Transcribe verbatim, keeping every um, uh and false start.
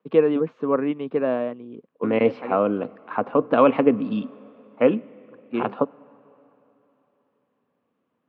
كده دي بس وريني كده يعني قول لي ماشي الحاجات. هقول لك. هتحط اول حاجه دقيق. حلو. اوكي. هتحط